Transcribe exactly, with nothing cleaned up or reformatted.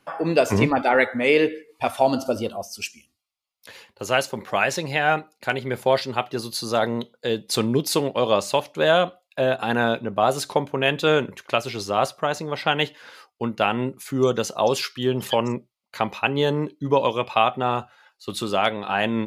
um das mhm. Thema Direct Mail performancebasiert auszuspielen. Das heißt, vom Pricing her kann ich mir vorstellen, habt ihr sozusagen äh, zur Nutzung eurer Software äh, eine, eine Basiskomponente, ein klassisches SaaS-Pricing wahrscheinlich, und dann für das Ausspielen von Kampagnen über eure Partner sozusagen ein